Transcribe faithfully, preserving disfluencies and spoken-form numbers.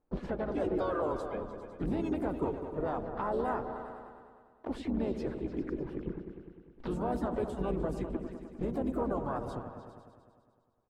Το Rosepace. Δεν είναι κακό, μπράβο. Αλλά πώς είναι έτσι αυτή η επίπεδη. Τους βάζει να παίξουν όλοι μαζί. Δεν ήταν εικόνα ομάδας.